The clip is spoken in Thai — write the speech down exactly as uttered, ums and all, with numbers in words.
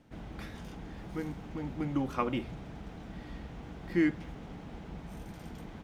มึงมึงมึงดูเขาดิคือ